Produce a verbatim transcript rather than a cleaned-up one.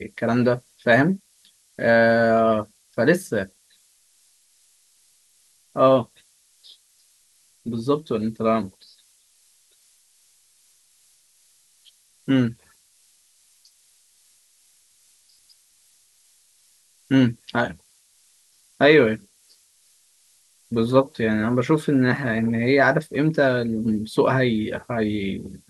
الكلام ده فاهم. آه فلسه. اه بالظبط انت لا. امم امم ايوه بالظبط. يعني انا بشوف ان إحنا- ان هي عارف امتى السوق هي... هي...